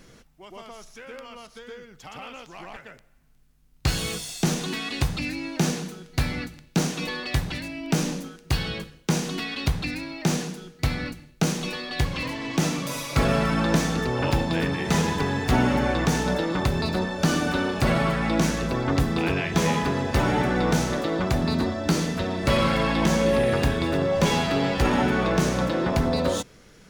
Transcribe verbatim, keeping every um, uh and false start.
with a stainless steel Tannis rocket.